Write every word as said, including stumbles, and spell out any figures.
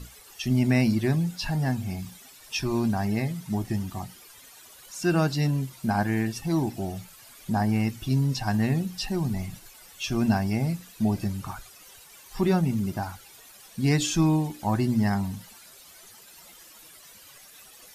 주님의 이름 찬양해. 주 나의 모든 것. 쓰러진 나를 세우고 나의 빈 잔을 채우네. 주 나의 모든 것. 후렴입니다. 예수 어린 양